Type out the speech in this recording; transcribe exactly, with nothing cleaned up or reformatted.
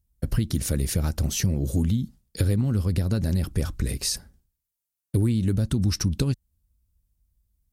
Appris qu'il fallait faire attention au roulis, Raymond le regarda d'un air perplexe. « Oui, le bateau bouge tout le temps.